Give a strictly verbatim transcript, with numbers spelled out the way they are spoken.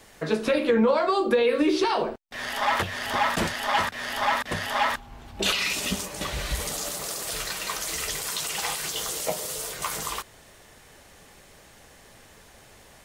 Just take your normal daily shower.